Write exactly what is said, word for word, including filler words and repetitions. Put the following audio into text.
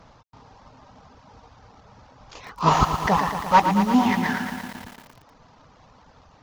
Ох, как подмена!